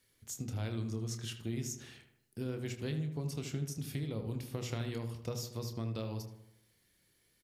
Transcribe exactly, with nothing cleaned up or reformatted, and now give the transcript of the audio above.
letzten Teil unseres Gesprächs. Äh, wir sprechen über unsere schönsten Fehler und wahrscheinlich auch das, was man daraus